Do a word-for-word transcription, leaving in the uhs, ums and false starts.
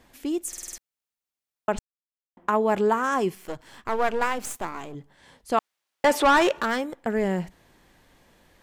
fits our, our life, our lifestyle. So that's why I'm re-